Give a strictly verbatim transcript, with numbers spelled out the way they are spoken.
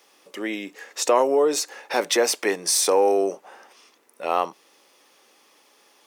three Star Wars have just been so um,